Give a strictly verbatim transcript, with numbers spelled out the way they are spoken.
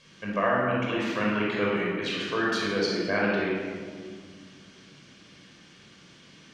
Environmentally friendly coding is referred to as a vanity.